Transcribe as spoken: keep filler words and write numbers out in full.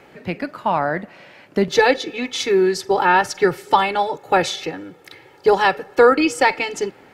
Pick a card. The judge you choose will ask your final question. You'll have thirty seconds and